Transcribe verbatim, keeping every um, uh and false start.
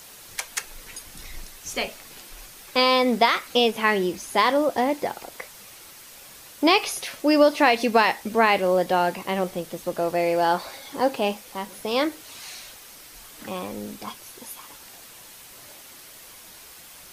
Stay. And that is how you saddle a dog. Next, we will try to bri bridle a dog. I don't think this will go very well. Okay, that's Sam. And that's the saddle.